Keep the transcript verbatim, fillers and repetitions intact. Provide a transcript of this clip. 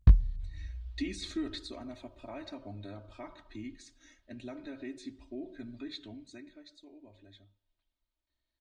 Dies führt zu einer Verbreiterung der Bragg-Peaks entlang der reziproken Richtung senkrecht zur Oberfläche.